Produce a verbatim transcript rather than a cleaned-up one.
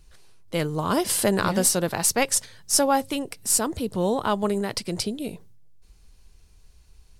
their life and yeah. other sort of aspects. So I think some people are wanting that to continue.